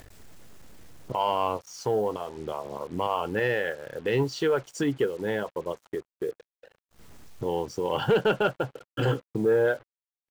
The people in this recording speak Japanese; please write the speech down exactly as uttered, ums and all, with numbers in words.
ああ、そうなんだ。まあね、練習はきついけどね、やっぱバスケって。そうそう。ね。